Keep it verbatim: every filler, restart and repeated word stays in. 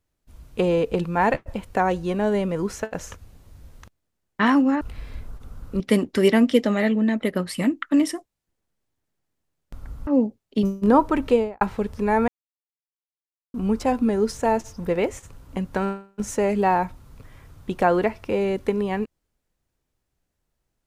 eh, el mar estaba lleno de medusas. Ah, guau. ¿Te- ¿Tuvieron que tomar alguna precaución con eso? Au. Y no porque afortunadamente muchas medusas bebés, entonces las picaduras que tenían